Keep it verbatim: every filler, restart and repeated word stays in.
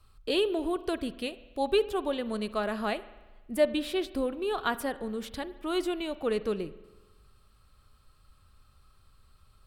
এই মুহূর্তটিকে পবিত্র বলে মনে করা হয়, যা বিশেষ ধর্মীয় আচার অনুষ্ঠান প্রয়োজনীয় করে তোলে।